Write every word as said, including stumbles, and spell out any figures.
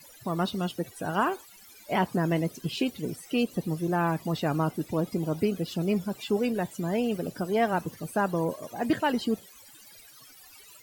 ממש ממש בקצרה. את מאמנת אישית ועסקית, את מובילה, כמו שאמרתי, פרויקטים רבים ושונים הקשורים לעצמאים ולקריירה, בכנסה, בכלל אישיות